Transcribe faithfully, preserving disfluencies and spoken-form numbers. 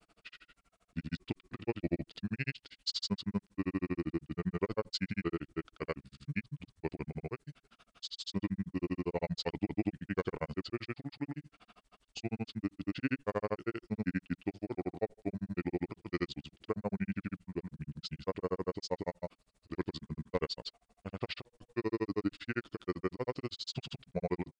I dottorevoli optimistisch sunt de relațiile pe care vin după noi, sunt ambasadorul garanței refugiului, sunt de cei care în viitorul problemelor de rezolvarea unui administrarea sa, de reprezentarea sa. Așa că de fiecare dată sunt mă